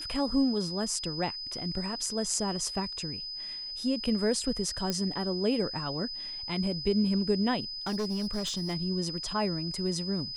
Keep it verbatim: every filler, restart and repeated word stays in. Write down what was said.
Calhoun was less direct and perhaps less satisfactory. He had conversed with his cousin at a later hour and had bidden him good night, under the impression that he was retiring to his room.